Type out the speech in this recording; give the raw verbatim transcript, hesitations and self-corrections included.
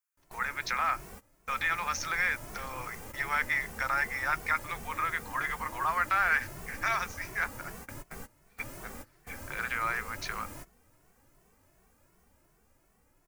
घोड़े पे चढ़ा तो नहीं हम लोग हंसने लगे, तो ये हुआ कि कराए कि यार क्या तुम लोग बोल रहे हो कि घोड़े के ऊपर घोड़ा बैठा है, क्या हंसी। अरे भाई बच्चे